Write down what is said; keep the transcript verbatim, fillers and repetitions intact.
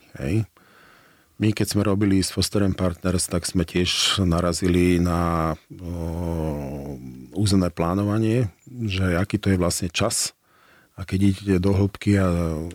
Hej. My, keď sme robili s Foster and Partners, tak sme tiež narazili na o, územné plánovanie, že aký to je vlastne čas. A keď idete do hĺbky a